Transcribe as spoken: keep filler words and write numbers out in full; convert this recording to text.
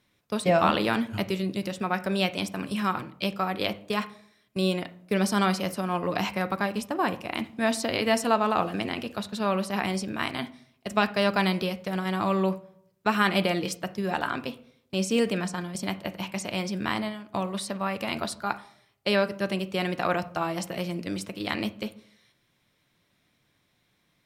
tosi Joo. paljon. Että nyt jos mä vaikka mietin sitä mun ihan ekaa dieettiä, niin kyllä mä sanoisin, että se on ollut ehkä jopa kaikista vaikein. Myös se itse asiassa lavalla oleminenkin, koska se on ollut se ihan ensimmäinen. Että vaikka jokainen dieetti on aina ollut vähän edellistä työläämpi, niin silti mä sanoisin, että, että ehkä se ensimmäinen on ollut se vaikein, koska ei ole jotenkin tiennyt, mitä odottaa ja sitä esiintymistäkin jännitti.